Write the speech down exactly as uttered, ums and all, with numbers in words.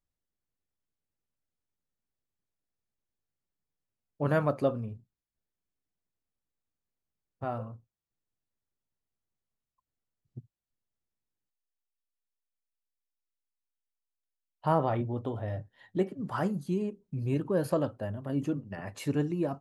उन्हें मतलब नहीं। हाँ। हाँ भाई वो तो है। लेकिन भाई ये मेरे को ऐसा लगता है ना भाई, जो नेचुरली आप